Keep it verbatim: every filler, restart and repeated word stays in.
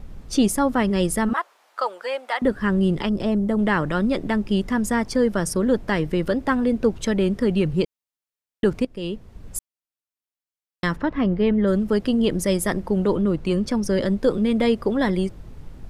Chỉ sau vài ngày ra mắt, cổng game đã được hàng nghìn anh em đông đảo đón nhận đăng ký tham gia chơi và số lượt tải về vẫn tăng liên tục cho đến thời điểm hiện được thiết kế. Nhà phát hành game lớn với kinh nghiệm dày dặn cùng độ nổi tiếng trong giới ấn tượng nên đây cũng là lý